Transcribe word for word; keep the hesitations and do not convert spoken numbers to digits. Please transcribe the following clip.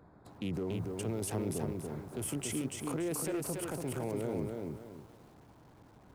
이 동, 저는 삼 동. 솔직히 코리아 셀럽톱스 같은 경우는